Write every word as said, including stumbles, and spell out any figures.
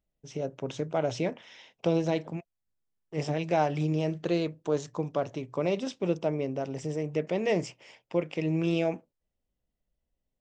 ansiedad por separación. Entonces hay como esa delgada línea entre pues compartir con ellos, pero también darles esa independencia, porque el mío